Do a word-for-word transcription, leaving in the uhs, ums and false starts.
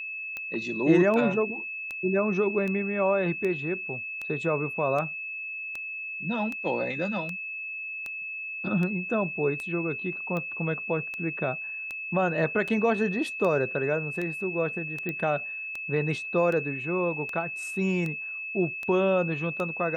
É de luta? Ele é um jogo, ele é um jogo MMORPG, pô. Você já ouviu falar? Não, pô, ainda não. Então, pô, esse jogo aqui, como é que pode explicar? Mano, é pra quem gosta de história, tá ligado? Não sei se tu gosta de ficar vendo a história do jogo, cutscene, upando, juntando com a